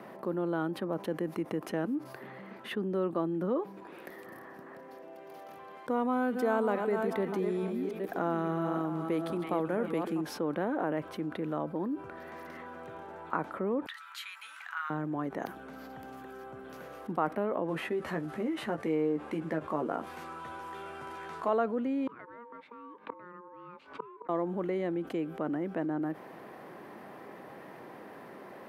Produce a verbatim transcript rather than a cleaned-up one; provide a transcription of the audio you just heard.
কোনো লাঞ্চ বাচ্চাদের দিতে চান, সুন্দর গন্ধ। তো আমার যা লাগবে দুইটা ডিম, বেকিং পাউডার, বেকিং সোডা আর এক চিমটি লবণ, আখরোট, চিনি আর ময়দা। বাটার অবশ্যই থাকবে, সাথে তিনটা কলা। কলাগুলি নরম হলেই আমি কেক বানাই, বানানা